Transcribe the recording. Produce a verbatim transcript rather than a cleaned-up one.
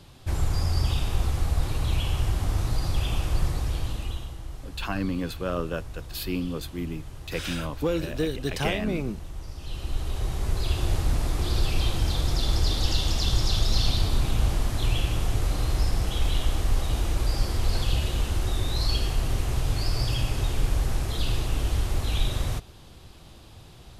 Timing as well, that, that the scene was really taking off. Well, uh, the, the timing...